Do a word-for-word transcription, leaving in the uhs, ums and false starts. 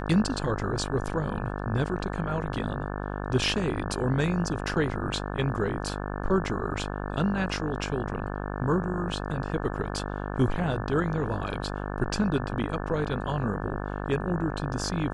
Into Tartarus were thrown, never to come out again, the shades or manes of traitors, ingrates, perjurers, unnatural children, murderers, and hypocrites, who had, during their lives, pretended to be upright and honorable in order to deceive